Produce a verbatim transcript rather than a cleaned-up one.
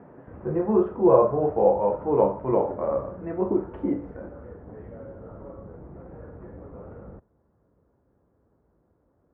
The neighborhood school are both for, uh, full of full of uh, neighborhood kids. Uh.